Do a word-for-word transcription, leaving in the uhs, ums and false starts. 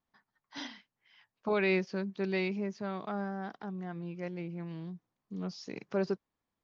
Por eso yo le dije eso a, a mi amiga, le dije, "Mm, no sé, por eso